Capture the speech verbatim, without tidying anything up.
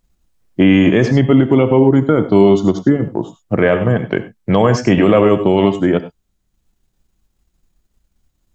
Y es mi película favorita de todos los tiempos, realmente. No es que yo la veo todos los días.